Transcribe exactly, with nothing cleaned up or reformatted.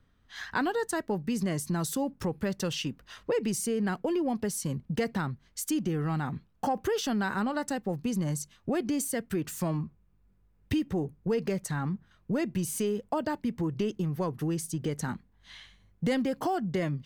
Another type of business na sole proprietorship, wey be say na only one person get am, still dey run am. Corporation na another type of business wey dey separate from people wey get am, wey be say other people dey involved wey still get am. Dem dey call them